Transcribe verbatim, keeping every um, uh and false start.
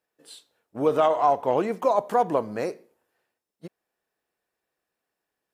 without alcohol, you've got a problem, mate.